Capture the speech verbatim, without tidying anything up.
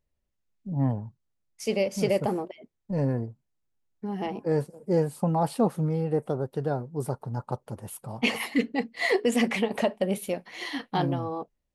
え知れ、え、知えそれたので。えはい。えええその足を踏み入れただけではうざくなかったですか？うざくなかったですよ。あうん。の、